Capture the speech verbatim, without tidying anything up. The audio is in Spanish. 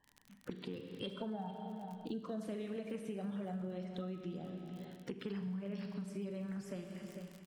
Porque es como inconcebible que sigamos hablando de esto hoy día, de que las mujeres las consideren, no sé,